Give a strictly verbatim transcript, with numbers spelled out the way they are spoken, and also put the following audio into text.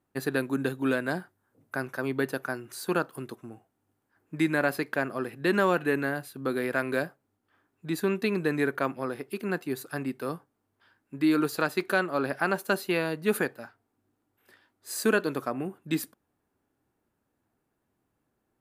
yang sedang gundah gulana, kan kami bacakan surat untukmu. Dinarasikan oleh Dana Wardana sebagai Rangga, disunting dan direkam oleh Ignatius Andito, diilustrasikan oleh Anastasia Joveta. Surat untuk kamu di